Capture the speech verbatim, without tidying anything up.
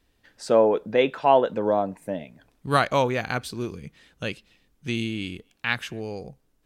So they call it the wrong thing. Right. Oh, yeah, absolutely. Like the actual